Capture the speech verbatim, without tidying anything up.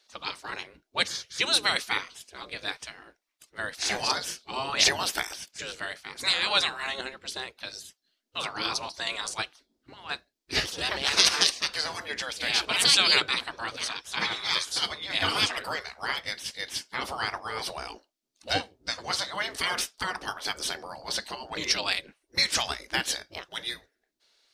took off running, which she was very fast. I'll give that to her. Very fast. She was? Oh, yeah. She was fast. She was very fast. Now, I wasn't running one hundred percent because it was a Roswell thing. I was like, I'm going to let that man because I want your jurisdiction. Yeah, but I'm still going to back my brothers up. So, so you yeah, don't have an agreement, right? It's it's Alpharetta Roswell. Well, that, that wasn't, I mean, fire, fire departments have the same rule. What's it called? When mutual you, aid. Mutual aid, that's it. Yeah. When you